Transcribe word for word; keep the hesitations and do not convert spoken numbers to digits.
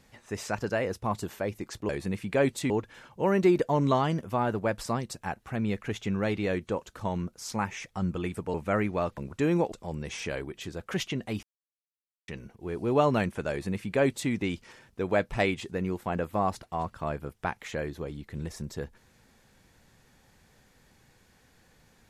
this Saturday as part of Faith Explores. And if you go to, or indeed online via the website at premier christian radio dot com slash unbelievable, very welcome. We're doing what on this show, which is a Christian atheist. We're, we're well known for those, and if you go to the, the web page, then you'll find a vast archive of back shows where you can listen to